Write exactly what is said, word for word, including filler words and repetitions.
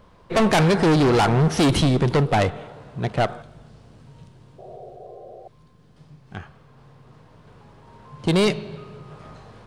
ป้องกันก็คืออยู่หลัง ซี ที เป็นต้นไปนะครับทีนี้